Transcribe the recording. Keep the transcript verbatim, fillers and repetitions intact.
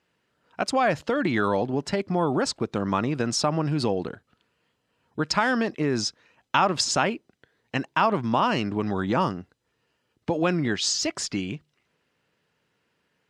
That's why a thirty-year-old will take more risk with their money than someone who's older. Retirement is out of sight and out of mind when we're young. But when you're sixty,